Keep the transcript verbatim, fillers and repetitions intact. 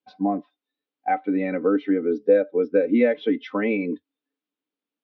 month after the anniversary of his death was that he actually trained